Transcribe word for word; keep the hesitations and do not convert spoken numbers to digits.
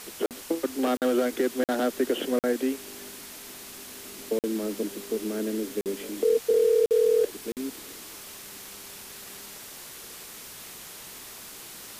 My name is Ankit. May I have the customer I D? My name is Devashi. Please.